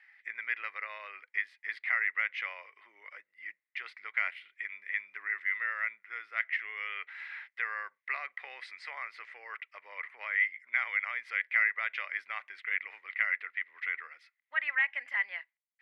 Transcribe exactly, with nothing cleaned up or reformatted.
in the middle of it all is, is Carrie Bradshaw, who uh, you just look at in, in the rearview mirror, and there's actual, there are blog posts and so on and so forth about why now in hindsight Carrie Bradshaw is not this great lovable character people portrayed her as. What do you reckon, Tanya?